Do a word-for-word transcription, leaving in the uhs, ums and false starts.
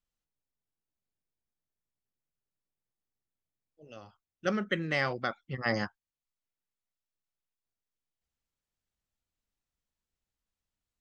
เหรอแล้วมันเป็นแนวแบบยังไงอ่ะ